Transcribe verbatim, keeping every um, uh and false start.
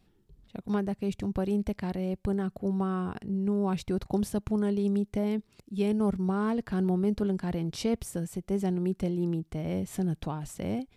Și acum, dacă ești un părinte care până acum nu a știut cum să pună limite, e normal ca în momentul în care începi să setezi anumite limite sănătoase,